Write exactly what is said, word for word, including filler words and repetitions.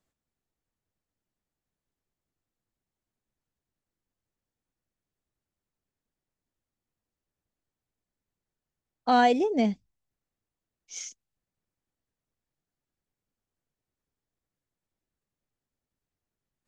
Aile mi?